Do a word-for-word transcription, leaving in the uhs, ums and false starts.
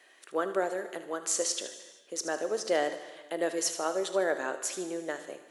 One brother and one sister. His mother was dead, and of his father's whereabouts he knew nothing.